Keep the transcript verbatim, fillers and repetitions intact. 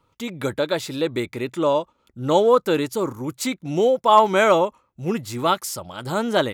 पौश्टीक घटक आशिल्ले बेकरेंतलो नवो तरेचो रुचीक मोव पांव मेळ्ळो म्हूण जीवाक समाधान जालें.